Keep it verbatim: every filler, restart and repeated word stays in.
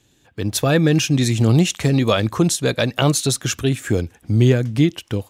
Wenn zwei Menschen, die sich noch nicht kennen, über ein Kunstwerk ein ernstes Gespräch führen, mehr geht doch